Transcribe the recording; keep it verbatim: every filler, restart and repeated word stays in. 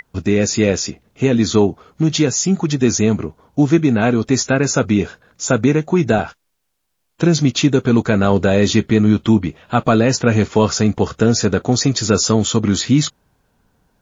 D S S, realizou, no dia cinco de dezembro, o webinário Testar é Saber, Saber é Cuidar. Transmitida pelo canal da E G P no YouTube, a palestra reforça a importância da conscientização sobre os riscos